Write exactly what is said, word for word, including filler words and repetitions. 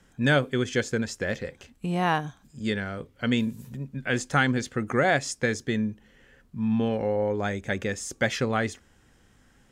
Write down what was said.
No, it was just an aesthetic. Yeah. You know, I mean, as time has progressed, there's been more like, I guess, specialized